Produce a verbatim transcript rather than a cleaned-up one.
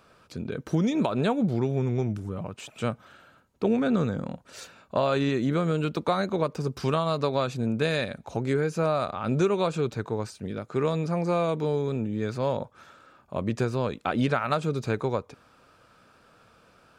근데 본인 맞냐고 물어보는 건 뭐야. 진짜 똥매너네요. 아, 이, 이번 면접도 깡일 것 같아서 불안하다고 하시는데 거기 회사 안 들어가셔도 될 것 같습니다. 그런 상사분 위해서 어, 밑에서 아, 일 안 하셔도 될 것 같아요.